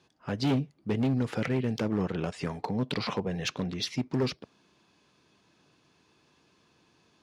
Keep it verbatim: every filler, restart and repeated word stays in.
Allí, Benigno Ferreira entabló relación con otros jóvenes condiscípulos